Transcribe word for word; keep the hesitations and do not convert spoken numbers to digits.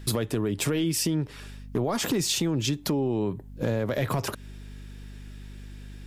vai ter Ray Tracing. Eu acho que eles tinham dito... É, é quatro K.